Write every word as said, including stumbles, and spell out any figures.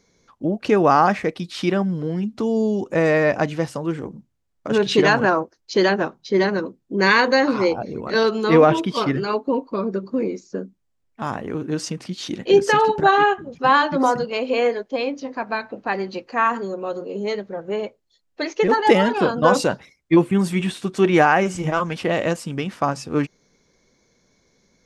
O que eu acho é que tira muito é, a diversão do jogo. Acho Não que tira tira muito. não, tira não, tira não. Nada a ver. Ah, eu acho. Eu não Eu acho que concordo, tira. não concordo com isso. Ah, eu, eu sinto que tira. Eu sinto que Então pra mim vá, vá no modo sim. guerreiro, tente acabar com o palha de carne no modo guerreiro pra ver. Por isso que Eu tá tento. demorando. Nossa, eu vi uns vídeos tutoriais e realmente é, é assim, bem fácil. Eu